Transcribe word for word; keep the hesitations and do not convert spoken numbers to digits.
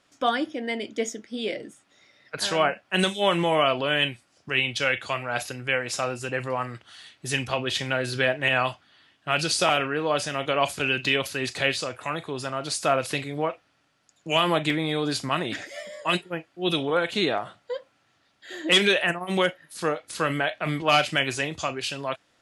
spike and then it disappears. That's um, right. And the more and more I learn reading Joe Konrath and various others that everyone is in publishing knows about now, and I just started realising I got offered a deal for these Cageside Chronicles, and I just started thinking, what? Why am I giving you all this money? I'm doing all the work here. Even to, and I'm working for for a, ma a large magazine publisher. And like